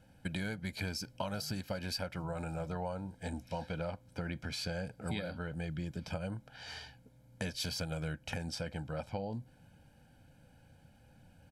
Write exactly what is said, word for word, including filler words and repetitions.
do it, because honestly, if I just have to run another one and bump it up thirty percent or yeah. whatever it may be at the time, it's just another ten second breath hold.